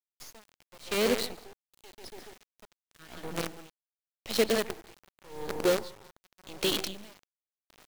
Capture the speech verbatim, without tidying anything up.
sjette patienter, der er en del